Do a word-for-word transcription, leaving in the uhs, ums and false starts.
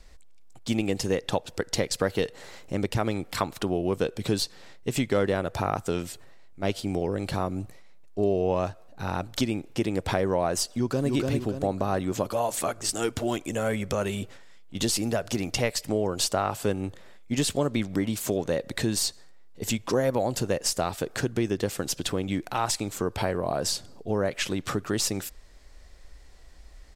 getting into that top tax bracket and becoming comfortable with it. Because if you go down a path of making more income or uh, getting getting a pay rise, you're going to get gonna, people bombard you with like, oh, fuck, there's no point, you know, you buddy. You just end up getting taxed more and stuff, and you just want to be ready for that, because if you grab onto that stuff, it could be the difference between you asking for a pay rise or actually progressing